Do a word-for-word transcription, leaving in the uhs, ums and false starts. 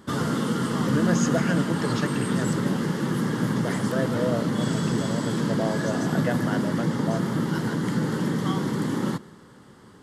انما السباحه انا كنت بشكل فيها بصراحه، كنت بحبها اللي هو مره كده مره كده بقعد اجمع العمال في بعض.